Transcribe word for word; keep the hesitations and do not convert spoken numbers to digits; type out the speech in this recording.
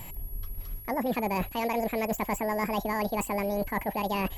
Allohning hadida Payg'ambarimiz Muhammad Mustafa sallallohu alayhi va alihi vasallamning pok ruhlariga,